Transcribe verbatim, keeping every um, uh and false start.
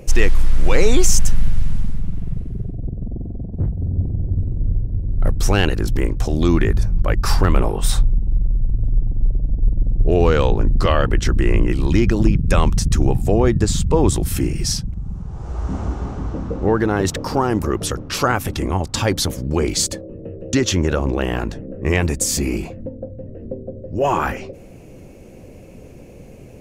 Stick waste? Our planet is being polluted by criminals. Oil and garbage are being illegally dumped to avoid disposal fees. Organized crime groups are trafficking all types of waste, ditching it on land and at sea. Why?